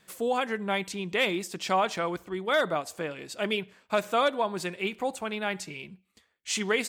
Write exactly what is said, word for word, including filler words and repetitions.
four hundred nineteen days to charge her with three whereabouts failures. I mean, her third one was in April twenty nineteen. She raced